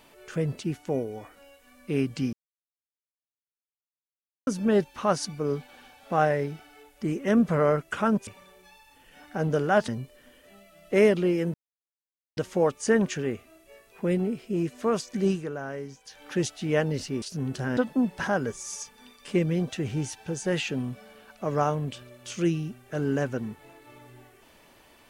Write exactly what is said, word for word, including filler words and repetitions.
twenty-four A D. It was made possible by the Emperor Constantine and the Latin early in the fourth century, when he first legalized Christianity. Constantine Palace came into his possession around three eleven.